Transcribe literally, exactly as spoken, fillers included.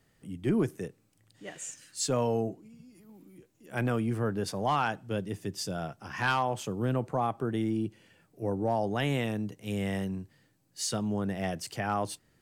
you do with it. Yes. So I know you've heard this a lot, but if it's a, a house or rental property or raw land and someone adds cows